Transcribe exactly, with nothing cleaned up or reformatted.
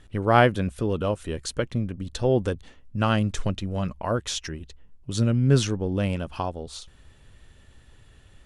He arrived in Philadelphia expecting to be told that nine twenty-one Ark Street was in a miserable lane of hovels.